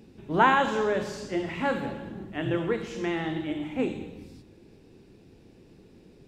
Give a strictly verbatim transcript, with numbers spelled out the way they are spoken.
Lazarus in heaven and the rich man in Hades.